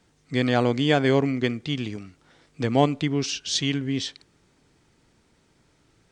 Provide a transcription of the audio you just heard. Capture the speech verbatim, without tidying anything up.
Genealogia Deorum Gentilium, de Montibus Silvis